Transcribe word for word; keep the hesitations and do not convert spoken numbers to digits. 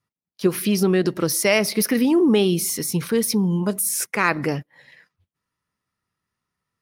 que eu fiz no meio do processo, que eu escrevi em um mês, assim, foi assim, uma descarga.